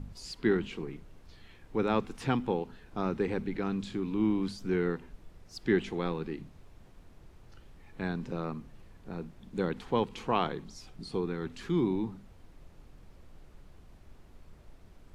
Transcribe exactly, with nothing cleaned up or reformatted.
spiritually. Without the temple, uh, they had begun to lose their spirituality. And um, uh, there are twelve tribes, so there are two